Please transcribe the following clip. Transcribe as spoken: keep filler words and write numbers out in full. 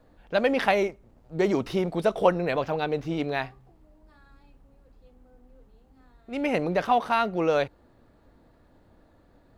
แล้วไม่มีใครไปอยู่ทีมกูสักคนนึงไหนบอกทำงานเป็นทีมไงนี่ไม่เห็นมึงจะเข้าข้างกูเลย